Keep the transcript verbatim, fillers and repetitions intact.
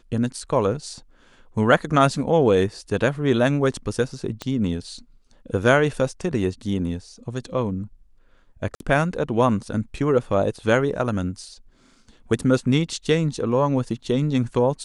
in its scholars, who, recognizing always that every language possesses a genius, a very fastidious genius of its own, expand at once and purify its very elements, which must needs change along with the changing thoughts